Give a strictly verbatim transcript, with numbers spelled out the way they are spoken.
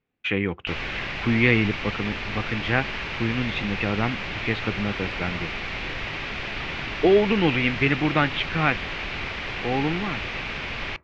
şey yoktu. Kuyuya eğilip bakın, bakınca kuyunun içindeki adam bu kez kadına seslendi. Oğlun olayım, beni buradan çıkar. Oğlum var.